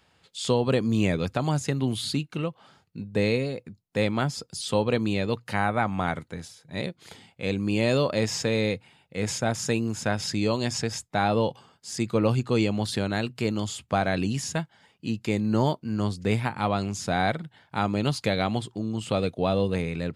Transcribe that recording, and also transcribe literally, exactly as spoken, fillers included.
sobre miedo. Estamos haciendo un ciclo de temas sobre miedo cada martes, ¿eh? El miedo, ese, esa sensación, ese estado psicológico y emocional que nos paraliza y que no nos deja avanzar a menos que hagamos un uso adecuado de él. El